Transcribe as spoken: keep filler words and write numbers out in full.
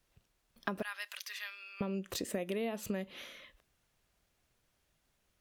A právě protože mám tři ségry a jsme